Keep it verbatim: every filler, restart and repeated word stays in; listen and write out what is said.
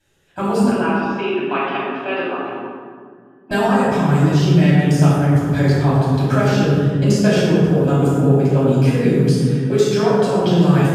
and wasn't allowed to see them by Kevin Federline. Now, I opine that she may have been suffering from postpartum depression in Special Report Number four with Lonnie Coombs, which dropped on July